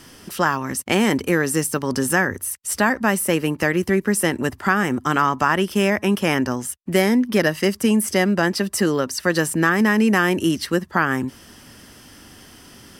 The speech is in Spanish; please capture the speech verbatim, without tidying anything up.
flowers, and irresistible desserts. Start by saving thirty-three percent with Prime on all body care and candles. Then get a fifteen stem bunch of tulips for just nine ninety-nine each with Prime.